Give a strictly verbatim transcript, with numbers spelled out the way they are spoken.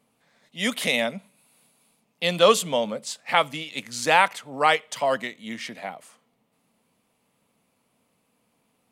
You can, in those moments, have the exact right target you should have.